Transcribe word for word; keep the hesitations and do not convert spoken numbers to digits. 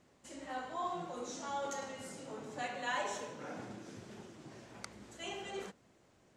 herum und schauen ein bisschen und vergleichen. Drehen wir die